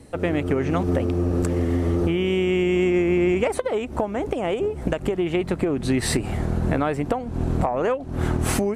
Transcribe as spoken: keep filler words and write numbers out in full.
A P M aqui hoje não tem. E é isso daí, comentem aí daquele jeito que eu disse. É nóis então, valeu, fui!